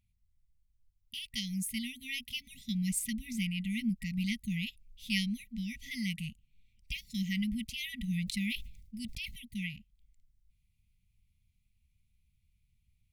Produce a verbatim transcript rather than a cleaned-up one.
এই কাউন্সেলৰগৰাকীয়ে মোৰ সমস্যাবোৰ যেনেদৰে মোকাবিলা কৰে সেয়া মোৰ বৰ ভাল লাগে। তেওঁ সহানুভূতি আৰু ধৈৰ্য্যৰে গোটেইবোৰ কৰে।